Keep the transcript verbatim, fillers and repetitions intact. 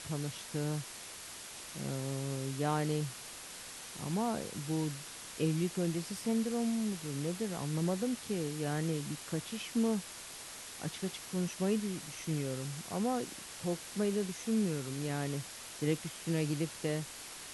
tanıştı. Ee, yani ama bu evlilik öncesi sendromu mudur nedir anlamadım ki. Yani bir kaçış mı? Açık açık konuşmayı dü- düşünüyorum ama korkutmayı da düşünmüyorum yani. Direkt üstüne gidip de